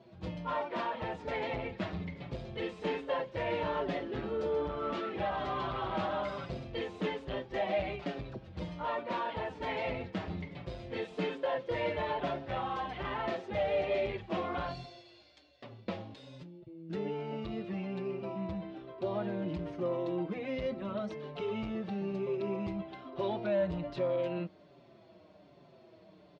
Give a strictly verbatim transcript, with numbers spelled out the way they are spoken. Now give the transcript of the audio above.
Our God has made. This is the day, hallelujah. This is the day our God has made. This is the day that our God has made for us. Living water, you flow in us, giving hope and eternity.